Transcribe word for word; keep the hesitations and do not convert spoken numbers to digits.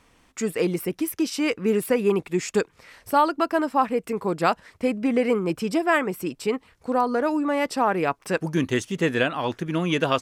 üç yüz elli sekiz kişi virüse yenik düştü. Sağlık Bakanı Fahrettin Koca, tedbirlerin netice vermesi için kurallara uymaya çağrı yaptı. Bugün tespit edilen altı bin on yedi hasta